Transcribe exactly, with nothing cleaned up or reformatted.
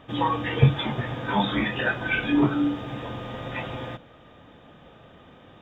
Construire quatre, je suis voilà.